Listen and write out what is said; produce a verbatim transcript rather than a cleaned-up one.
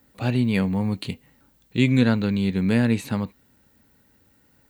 パリに赴き、イングランドにいるメアリー様